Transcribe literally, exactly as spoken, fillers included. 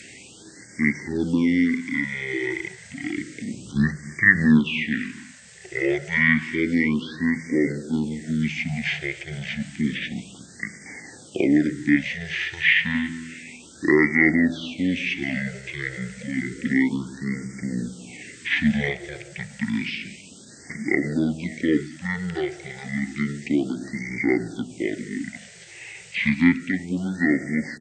এখানে ভিক্টিম এসে আমাদের এখানে এসে কমপ্লেন করেছিল সতেরোশো পঁয়ষট্টি, আবার বছর শেষে এগারোশো সামথিং কমপ্লেন কিন্তু সুরা করতে পেরেছে। আমরা যদি কমপ্লেন না করি কিন্তু অনেক কিছু জানতে পারবো না। সেক্ষেত্রে বলে যাবো